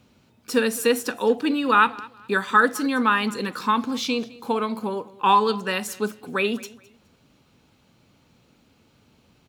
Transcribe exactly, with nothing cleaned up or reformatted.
to assist to open you up, your hearts and your minds, in accomplishing, quote unquote, all of this with great